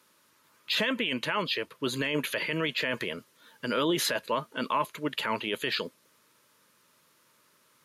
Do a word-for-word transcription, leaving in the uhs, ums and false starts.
Champion Township was named for Henry Champion, an early settler and afterward county official.